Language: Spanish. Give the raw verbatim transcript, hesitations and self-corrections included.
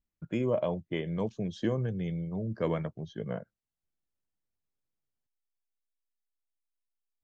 alternativa, aunque no funcionen ni nunca van a funcionar.